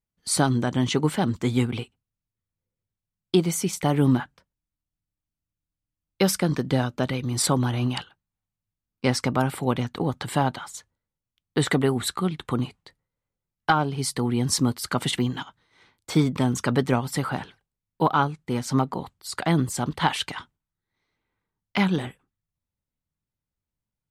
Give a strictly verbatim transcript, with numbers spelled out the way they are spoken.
Söndag den tjugofemte juli. I det sista rummet. Jag ska inte döda dig, min sommarängel. Jag ska bara få dig att återfödas. Du ska bli oskuld på nytt. All historiens smuts ska försvinna. Tiden ska bedra sig själv. Och allt det som har gått ska ensamt härska. Eller